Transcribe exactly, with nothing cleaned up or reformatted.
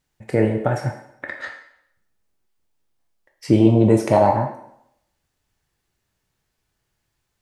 ¿Qué le pasa? Sí, muy descarada.